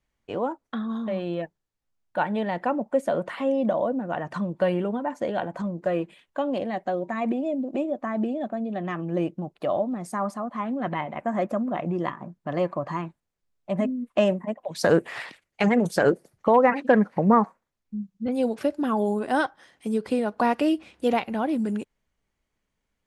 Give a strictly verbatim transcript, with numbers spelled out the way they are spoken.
kiểu á, Ờ. thì gọi như là có một cái sự thay đổi mà gọi là thần kỳ luôn á, bác sĩ gọi là thần kỳ. Có nghĩa là từ tai biến, em biết là tai biến là coi như là nằm liệt một chỗ, mà sau sáu tháng là bà đã có thể chống gậy đi lại và leo cầu thang. Em thấy Ừ. em thấy có một sự em thấy một sự cố gắng kinh khủng không? Ừ, nó như một phép màu vậy á. Thì nhiều khi mà qua cái giai đoạn đó thì mình nghĩ